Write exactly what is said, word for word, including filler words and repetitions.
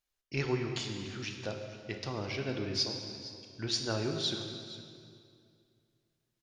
Hiroyuki Fujita étant un jeune adolescent, le scénario se